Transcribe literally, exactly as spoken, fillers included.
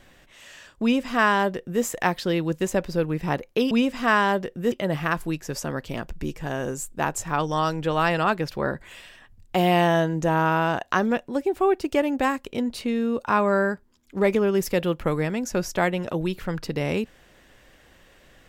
We've had this actually with this episode, we've had eight, we've had this and a half weeks of summer camp because that's how long July and August were. And uh, I'm looking forward to getting back into our regularly scheduled programming. So starting a week from today,